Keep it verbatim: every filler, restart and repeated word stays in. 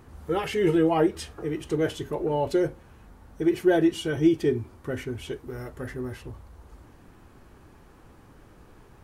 But that's usually white if it's domestic hot water. If it's red, it's a heating pressure uh, pressure vessel.